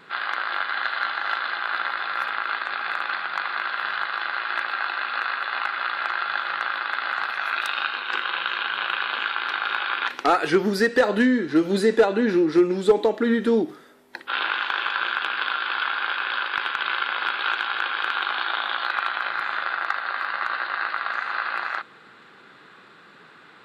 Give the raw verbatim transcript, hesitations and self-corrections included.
Ah, je vous ai perdu, je vous ai perdu, je, je ne vous entends plus du tout.